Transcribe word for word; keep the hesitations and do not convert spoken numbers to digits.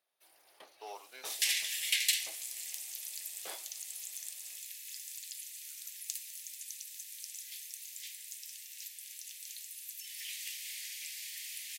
Doğru diyorsun.